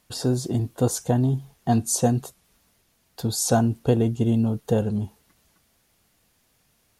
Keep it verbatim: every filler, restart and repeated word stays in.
Forces in Tuscany and sent to San Pellegrino Terme.